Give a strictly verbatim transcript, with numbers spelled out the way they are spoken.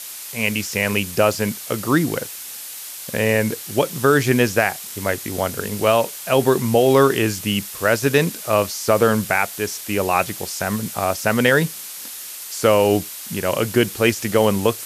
Andy Stanley doesn't agree with. And what version is that, you might be wondering? Well, Albert Mohler is the president of Southern Baptist Theological Sem- uh, Seminary. So, you know, a good place to go and look